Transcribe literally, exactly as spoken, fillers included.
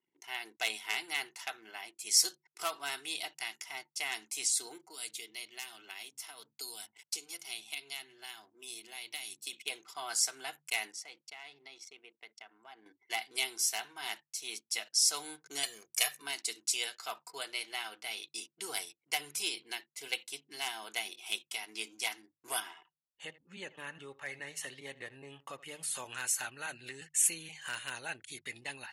ทางไปหางานทําหลายที่สุดเพราะว่ามีอัตราค่าจ้างที่สูงกว่าอยู่ในลาวหลายเท่าตัวจึงเฮ็ดให้แรงงานลาวมีรายได้ที่เพียงพอสําหรับการใช้จ่ายในชีวิตประจําวันและยังสามารถที่จะส่งเงินกลับมาจุนเจือครอบครัวในลาวได้อีกด้วยดังที่นักธุรกิจลาวได้ให้การยืนยันว่าเฮ็ดเวียกงานอยู่ภายในเฉลี่ยเดือนนึงก็เพียง สองถึงห้าสิบสาม ล้านหรือ สี่ถึงห้าสิบห้า ล้านกี่เป็นดังหลาย